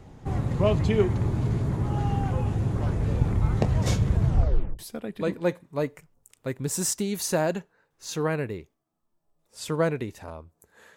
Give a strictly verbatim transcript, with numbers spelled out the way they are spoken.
twelve two. Said I didn't. Like like like like Missus Steve said, serenity. Serenity, Tom.